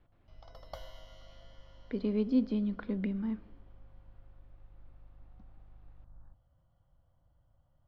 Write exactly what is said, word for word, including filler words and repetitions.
переведи денег любимой